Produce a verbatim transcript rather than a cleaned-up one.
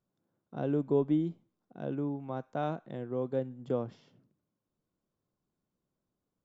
Alu Gobi Alu Matar and Rogan Josh